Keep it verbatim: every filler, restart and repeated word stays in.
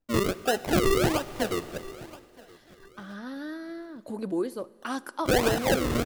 아, 거기 뭐 있어? 아, 그, 아,